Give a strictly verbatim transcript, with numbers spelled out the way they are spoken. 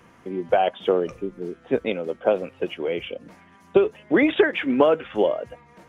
give you backstory to the, to, you know, the present situation. So research mud flood